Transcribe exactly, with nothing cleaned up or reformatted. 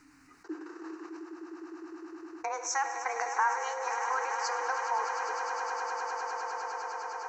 Рецепт приготовления курицы в духовке.